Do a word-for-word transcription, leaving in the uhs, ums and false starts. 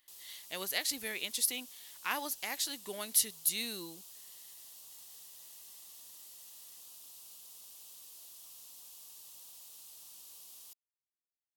And it was actually very interesting. I was actually going to do